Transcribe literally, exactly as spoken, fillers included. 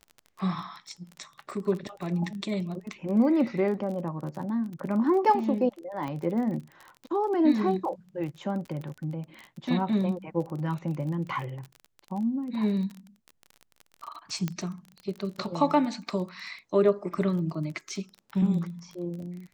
아 진짜 그걸 좀 많이 느끼는 것 같아. 백문이 불여일견이라고 그러잖아. 그런 환경 속에 음. 있는 아이들은 처음에는 음. 차이가 없어 유치원 때도. 근데 중학생 음음. 되고 고등학생 되면 달라. 정말 달라. 음. 아 진짜 이게 또 더 네. 커가면서 더 어렵고 그러는 거네. 그치? 음 음. 그치.